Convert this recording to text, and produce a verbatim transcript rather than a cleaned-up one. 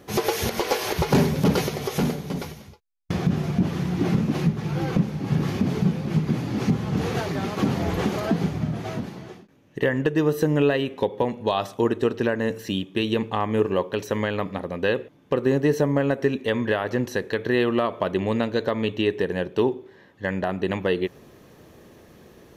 രണ്ട് ദിവസങ്ങളിലായി കൊപ്പം വാസ് ഓഡിറ്റോറിയത്തിലാണ് C P I M Amiyur local സമ്മേളനം നടന്നത്. പ്രതിനിധി സമ്മേളനത്തിൽ എം രാജൻ സെക്രട്ടറിയായുള്ള പതിമൂന്നംഗ കമ്മിറ്റിയെ തിരഞ്ഞെടുത്തു. രണ്ടാം ദിനം വൈകിട്ട്